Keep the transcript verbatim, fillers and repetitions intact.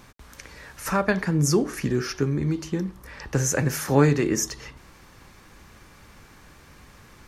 Fabian kann so viele Stimmen imitieren, dass es eine Freude ist,